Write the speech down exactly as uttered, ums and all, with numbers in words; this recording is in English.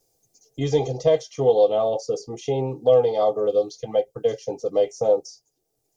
Using contextual analysis, machine learning algorithms can make predictions that make sense.